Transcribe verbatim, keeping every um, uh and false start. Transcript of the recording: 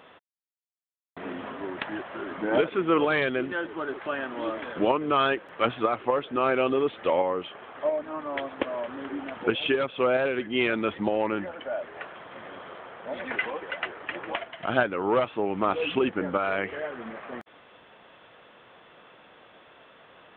This is the landing. He knows what his plan was. One night. This is our first night under the stars. Oh, no, no, no. Maybe not. The chefs are at it again this morning. I had to wrestle with my sleeping bag.